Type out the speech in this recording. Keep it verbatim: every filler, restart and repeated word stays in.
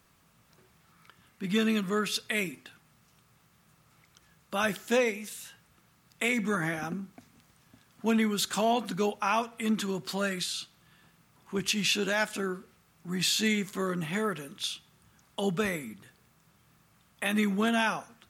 beginning in verse eight. By faith, Abraham, when he was called to go out into a place which he should after receive for inheritance, obeyed. And he went out,